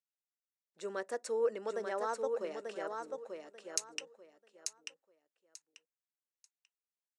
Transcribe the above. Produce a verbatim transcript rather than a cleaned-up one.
Jumatatu ni muthenya wa thoko ya Kiambu.